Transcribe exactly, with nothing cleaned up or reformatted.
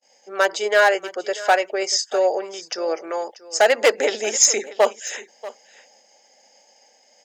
immaginare di poter fare questo ogni giorno, sarebbe bellissimo.